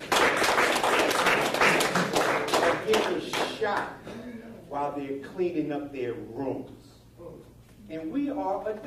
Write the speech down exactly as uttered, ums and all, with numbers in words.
And it was shot while they're cleaning up their rooms. And we are adults.